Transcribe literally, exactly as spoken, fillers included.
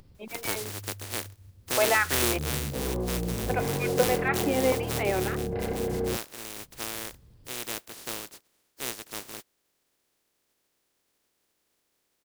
Eh, fue la otro cortometraje de Disney, ¿o no?